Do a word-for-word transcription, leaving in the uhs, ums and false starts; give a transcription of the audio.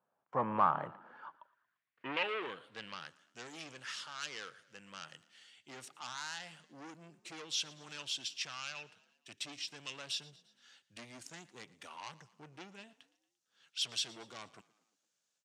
from mine. Lower than mine. They're even higher than mine. If I wouldn't kill someone else's child to teach them a lesson, do you think that God would do that? Somebody say, well, God